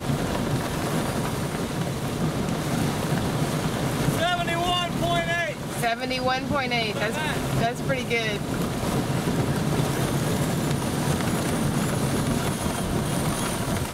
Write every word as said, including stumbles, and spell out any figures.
seventy-one point eight. seventy-one point eight. That's that's pretty good.